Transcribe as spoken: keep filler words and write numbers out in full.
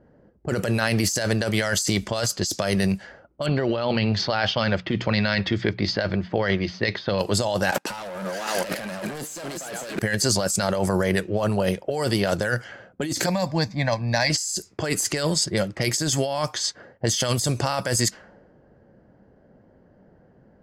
put up a ninety-seven W R C plus despite an underwhelming slash line of two twenty-nine, two fifty-seven, four eighty-six. So it was all that power. And wow, kind of with seventy-five plate appearances, let's not overrate it one way or the other. But he's come up with, you know, nice plate skills, you know, takes his walks, has shown some pop as he's